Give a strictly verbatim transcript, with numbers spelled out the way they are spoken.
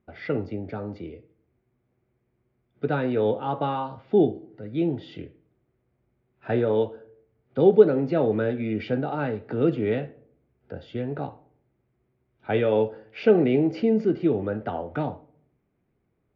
圣经章节，不但有阿爸父的应许，还有都不能叫我们与神的爱隔绝的宣告，还有圣灵亲自替我们祷告，